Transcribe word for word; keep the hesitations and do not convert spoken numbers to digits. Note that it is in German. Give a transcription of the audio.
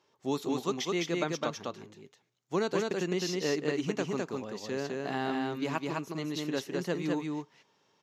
wo es um Rückschläge beim Stottern geht. Wundert euch bitte nicht äh, über die Hintergrundgeräusche. Ähm, wir hatten uns nämlich für das Interview